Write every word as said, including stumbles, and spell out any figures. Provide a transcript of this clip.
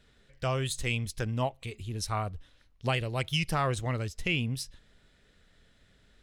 those teams to not get hit as hard later. Like Utah is one of those teams